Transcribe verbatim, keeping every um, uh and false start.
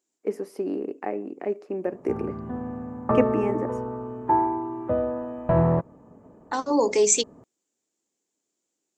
eso sí hay, hay que invertirle. ¿Qué piensas? Ah, ok, sí.